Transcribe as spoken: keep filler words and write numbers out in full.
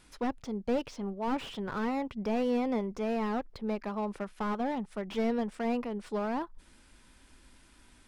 Swept and baked and washed and ironed day in and day out to make a home for Father and for Jim and Frank and Flora.